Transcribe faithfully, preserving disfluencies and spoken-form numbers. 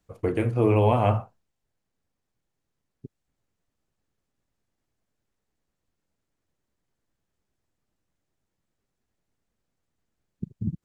Bị chấn thương luôn á hả?